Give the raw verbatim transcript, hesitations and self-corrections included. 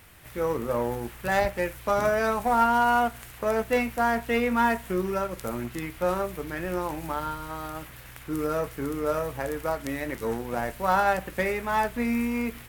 Solo flattered for a while, for I think I see my true love come. She come for many long miles. True love, true love, have you brought me any gold? Likewise to pay my fee.